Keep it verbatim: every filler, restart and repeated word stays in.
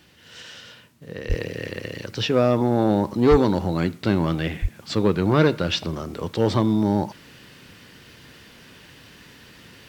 えー、私はもう女房の方が一点はね、そこで生まれた人なんで、お父さんも